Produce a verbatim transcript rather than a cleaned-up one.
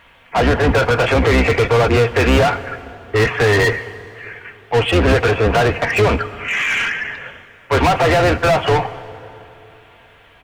Hay otra interpretación que dice que todavía este día es eh, posible presentar esta acción. Pues más allá del plazo,